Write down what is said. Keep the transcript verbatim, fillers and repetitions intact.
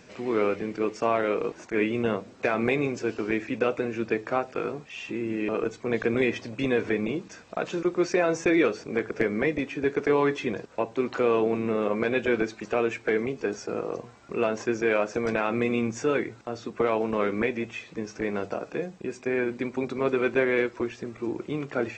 tură dintr-o țară străină, te amenință că vei fi dat în judecată și îți spune că nu ești binevenit, acest lucru se ia în serios de către medici și de către oricine. Faptul că un manager de spital își permite să lanseze asemenea amenințări asupra unor medici din străinătate este, din punctul meu de vedere, pur și simplu incalificabil.